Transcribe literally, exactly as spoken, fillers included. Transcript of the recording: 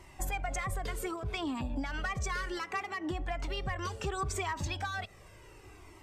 से पचास सदस्य होते हैं। नंबर चार, लकड़बग्घे पृथ्वी पर मुख्य रूप से अफ्रीका और